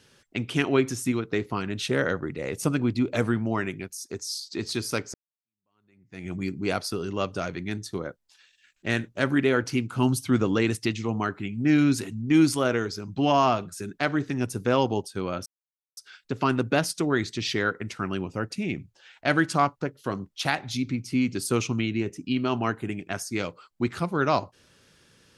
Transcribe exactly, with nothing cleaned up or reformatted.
and can't wait to see what they find and share every day. It's something we do every morning. It's it's it's just like a bonding thing, and we we absolutely love diving into it. And every day our team combs through the latest digital marketing news and newsletters and blogs and everything that's available to us to find the best stories to share internally with our team. Every topic from Chat G P T to social media to email marketing and S E O, we cover it all.